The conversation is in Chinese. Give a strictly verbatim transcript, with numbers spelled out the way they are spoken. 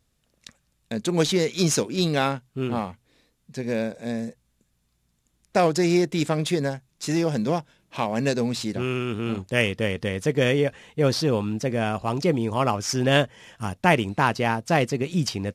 呃，中国现在印手印啊，嗯、啊，这个呃，到这些地方去呢，其实有很多好玩的东西的。嗯嗯，对对对，这个又又是我们这个黄建民黄老师呢啊，带领大家在这个疫情的